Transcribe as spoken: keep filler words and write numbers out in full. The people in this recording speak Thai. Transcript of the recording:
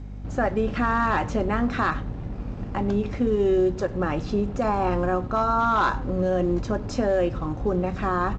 สวัสดีค่ะเชิญนั่งค่ะอันนี้คือจดหมายชี้แจงแล้วก็เงินชดเชยของคุณนะคะ